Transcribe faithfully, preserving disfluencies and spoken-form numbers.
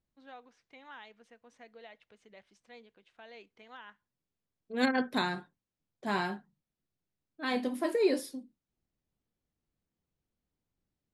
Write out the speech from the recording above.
os jogos que tem lá. E você consegue olhar, tipo, esse Death Stranding que eu te falei, tem lá. Ah, tá. Tá. Ah, então vou fazer isso.